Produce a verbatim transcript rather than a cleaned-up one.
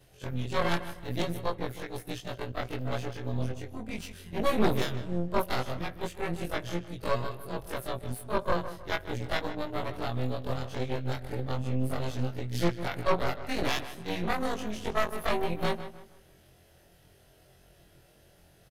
że w niedzielę, więc do pierwszego stycznia ten pakiet w razie czego możecie kupić. No i mówię, powtarzam, jak ktoś kręci za grzybki, to opcja całkiem spoko, jak ktoś i tak ogląda reklamy, no to raczej jednak bardziej mu zależy na tych grzybkach. Dobra, tyle. Mamy oczywiście bardzo fajny event.